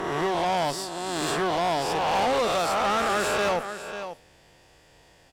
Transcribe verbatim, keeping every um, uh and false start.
Your loss is your loss. All of us find ourselves